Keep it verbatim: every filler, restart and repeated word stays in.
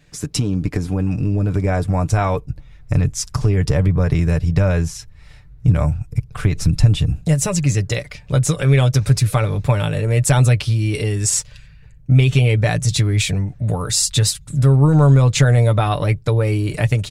It's the team, because when one of the guys wants out and it's clear to everybody that he does, you know, it creates some tension. Yeah, it sounds like he's a dick. Let's we don't have to put too fine of a point on it. I mean, it sounds like he is making a bad situation worse. Just the rumor mill churning about like the way I think